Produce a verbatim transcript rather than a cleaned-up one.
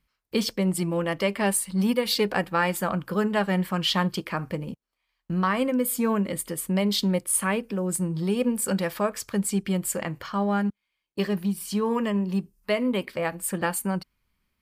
Ich bin Simona Deckers, Leadership Advisor und Gründerin von Shanti Company. Meine Mission ist es, Menschen mit zeitlosen Lebens- und Erfolgsprinzipien zu empowern, ihre Visionen lebendig werden zu lassen und